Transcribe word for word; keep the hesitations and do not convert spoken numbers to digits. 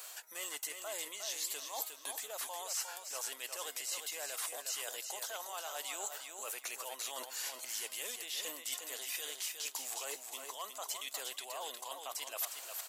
Mais elles n'étaient pas émises justement depuis la France. Leurs émetteurs étaient situés à la frontière et contrairement à la radio ou avec les grandes ondes, il y a bien eu des chaînes dites périphériques qui couvraient une grande partie du territoire, une grande partie de la France.